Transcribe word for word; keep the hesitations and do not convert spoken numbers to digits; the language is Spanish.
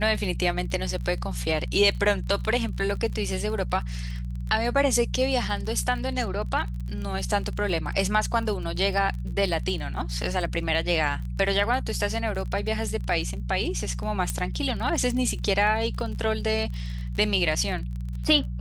no, definitivamente no se puede confiar. Y de pronto, por ejemplo, lo que tú dices de Europa, a mí me parece que viajando estando en Europa no es tanto problema. Es más cuando uno llega de latino, ¿no? O sea, la primera llegada. Pero ya cuando tú estás en Europa y viajas de país en país, es como más tranquilo, ¿no? A veces ni siquiera hay control de, de migración. Sí,